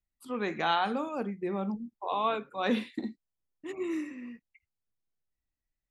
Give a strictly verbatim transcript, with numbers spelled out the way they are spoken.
Altro regalo, ridevano un po' e poi